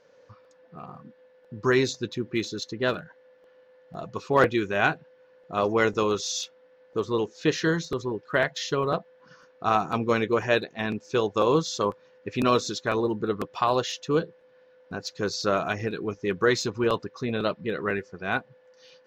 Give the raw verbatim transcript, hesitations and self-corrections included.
um, braze the two pieces together. Uh, before I do that, uh, where those those little fissures, those little cracks showed up, uh, I'm going to go ahead and fill those. So if you notice, it's got a little bit of a polish to it. That's because uh, I hit it with the abrasive wheel to clean it up, get it ready for that.